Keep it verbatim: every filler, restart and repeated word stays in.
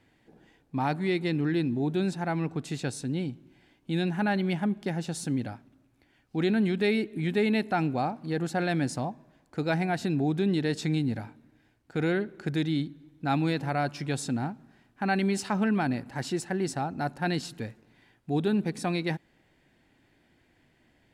마귀에게 눌린 모든 사람을 고치셨으니 이는 하나님이 함께 하셨습니다. 우리는 유대, 유대인의 땅과 예루살렘에서 그가 행하신 모든 일의 증인이라. 그를 그들이 나무에 달아 죽였으나 하나님이 사흘 만에 다시 살리사 나타내시되 모든 백성에게